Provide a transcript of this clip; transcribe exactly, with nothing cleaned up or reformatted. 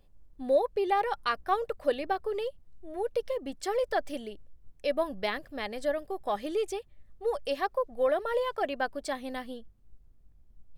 ମୋ ପିଲାର ଆକାଉଣ୍ଟ ଖୋଲିବାକୁ ନେଇ ମୁଁ ଟିକେ ବିଚଳିତ ଥିଲି, ଏବଂ ବ୍ୟାଙ୍କ ମ୍ୟାନେଜରଙ୍କୁ କହିଲି ଯେ ମୁଁ ଏହାକୁ ଗୋଳମାଳିଆ କରିବାକୁ ଚାହେଁ ନାହିଁ।